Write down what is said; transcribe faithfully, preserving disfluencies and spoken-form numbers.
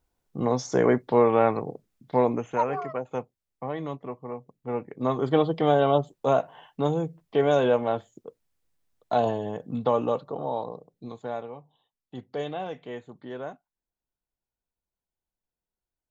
No sé, güey, por algo, por donde sea de qué pasa. Ay, no, te lo juro. Pero que- no, es que no sé qué me daría más. Ah, no sé qué me daría más eh, dolor, como, no sé, algo. Y pena de que supiera.